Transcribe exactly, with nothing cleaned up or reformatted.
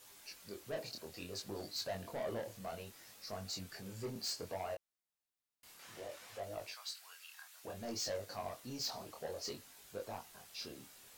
the reputable dealers will spend quite a lot of money trying to convince the buyer that they are trustworthy, and when they say a car is high quality, that that actually